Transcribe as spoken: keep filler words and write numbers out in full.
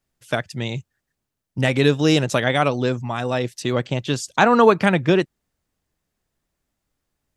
affect me negatively. And it's like, I got to live my life too. I can't just, I don't know what kind of good it